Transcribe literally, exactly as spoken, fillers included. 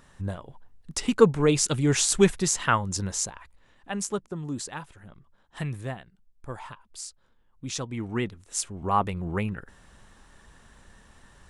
No, take a brace of your swiftest hounds in a sack, and slip them loose after him, and then, perhaps, we shall be rid of this robbing Raynor."